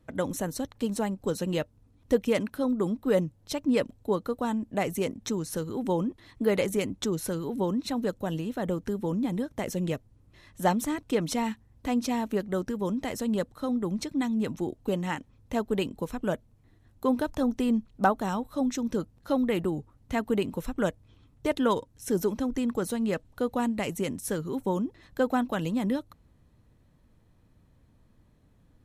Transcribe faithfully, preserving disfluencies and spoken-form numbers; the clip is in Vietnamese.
hoạt động sản xuất kinh doanh của doanh nghiệp, thực hiện không đúng quyền, trách nhiệm của cơ quan đại diện chủ sở hữu vốn, người đại diện chủ sở hữu vốn trong việc quản lý và đầu tư vốn nhà nước tại doanh nghiệp, giám sát, kiểm tra, thanh tra việc đầu tư vốn tại doanh nghiệp không đúng chức năng, nhiệm vụ, quyền hạn theo quy định của pháp luật, cung cấp thông tin, báo cáo không trung thực, không đầy đủ theo quy định của pháp luật, tiết lộ, sử dụng thông tin của doanh nghiệp, cơ quan đại diện sở hữu vốn, cơ quan quản lý nhà nước